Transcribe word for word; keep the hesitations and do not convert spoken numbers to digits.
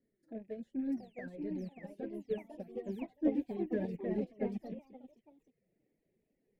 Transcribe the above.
Conventional divided into subgroups of political behavior and political ethics.